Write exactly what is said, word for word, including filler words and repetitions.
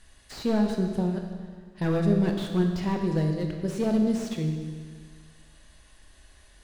She often thought, however much one tabulated was yet a mystery.